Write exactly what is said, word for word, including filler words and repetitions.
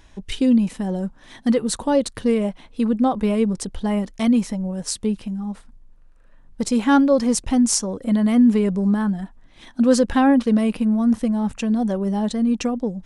a puny fellow, and it was quite clear he would not be able to play at anything worth speaking of. But he handled his pencil in an enviable manner, and was apparently making one thing after another without any trouble.